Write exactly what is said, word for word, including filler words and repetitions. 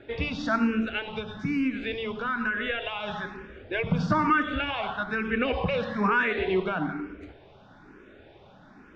politicians and the thieves in Uganda realize that there'll be so much love that there'll be no place to hide in Uganda.